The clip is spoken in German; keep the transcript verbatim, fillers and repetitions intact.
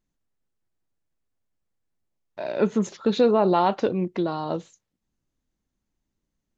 Äh, Es ist frische Salate im Glas.